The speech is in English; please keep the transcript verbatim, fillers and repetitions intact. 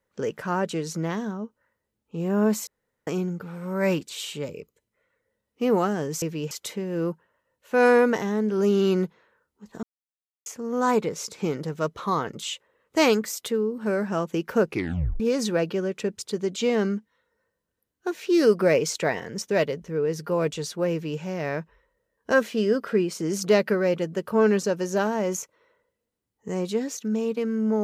Blake Codgers now. You're in great shape. He was, too, firm and lean, with the slightest hint of a paunch, thanks to her healthy cooking, his regular trips to the gym. A few gray strands threaded through his gorgeous wavy hair. A few creases decorated the corners of his eyes. They just made him more